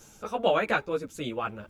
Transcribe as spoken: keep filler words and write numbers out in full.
ก็เขาบอกให้กักตัวสิบสี่วันอ่ะ